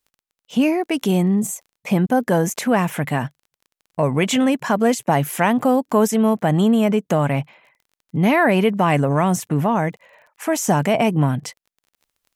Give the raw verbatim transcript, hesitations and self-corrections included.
Here begins Pimpa Goes to Africa, originally published by Franco Cosimo Panini Editore, narrated by Laurence Bouvard for Saga Egmont.